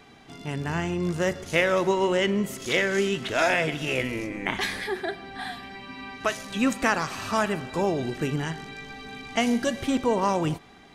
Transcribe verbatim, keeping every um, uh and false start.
And I'm the terrible and scary guardian. But you've got a heart of gold, Lena. And good people always